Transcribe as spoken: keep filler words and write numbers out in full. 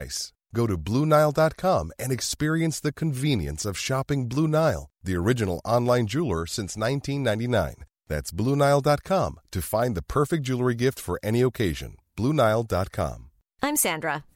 Go to Blue Nile dot com and experience the convenience of shopping Blue Nile, the original online jeweler since nineteen ninety-nine. That's Blue Nile dot com to find the perfect jewelry gift for any occasion. Blue Nile dot com. I'm Sandra,